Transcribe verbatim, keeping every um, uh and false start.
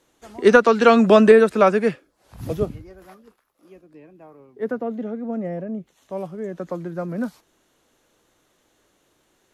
यता तलतिर आउनु बन्दै जस्तो लाग्छ के हजुर यता तलतिर हो कि बनि आएर नि तल हो कि यता तलतिर जाऊँ हैन